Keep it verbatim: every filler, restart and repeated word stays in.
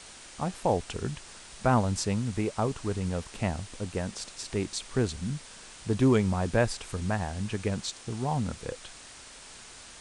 I faltered, balancing the outwitting of camp against State's prison, the doing my best for Madge against the wrong of it.